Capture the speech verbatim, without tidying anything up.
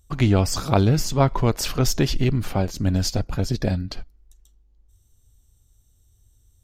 Georgios Rallis war kurzfristig ebenfalls Ministerpräsident.